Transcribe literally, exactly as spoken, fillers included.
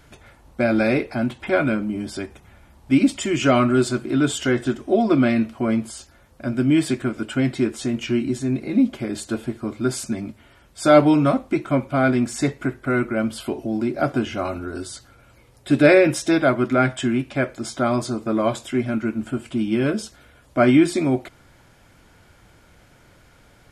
ballet and piano music. These two genres have illustrated all the main points, and the music of the twentieth century is in any case difficult listening, so I will not be compiling separate programs for all the other genres. Today, instead, I would like to recap the styles of the last three hundred fifty years by using or